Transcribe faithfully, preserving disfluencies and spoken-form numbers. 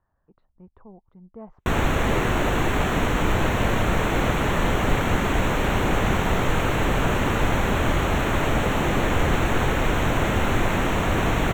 They talked in desperate...